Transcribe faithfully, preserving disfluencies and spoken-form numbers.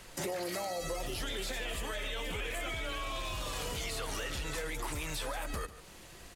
Going on, brother. Street Champs Radio. He's a legendary Queens rapper.